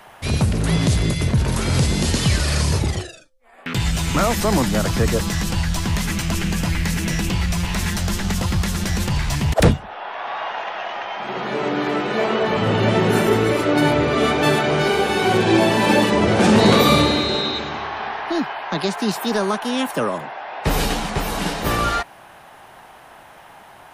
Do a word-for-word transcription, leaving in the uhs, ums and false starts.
Well, someone's gotta kick it. Hmm, I guess these feet are lucky after all.